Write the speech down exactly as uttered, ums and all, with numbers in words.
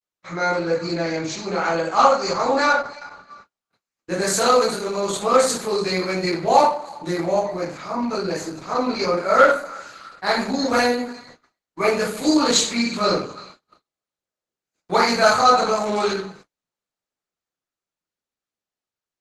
الرحمن الذين يمشون على الأرض هونا, that the servants of the most merciful, they when they walk, they walk with humbleness, with humbly on earth. And who when when the foolish people, وَإِذَا خَاطَبَهُمُ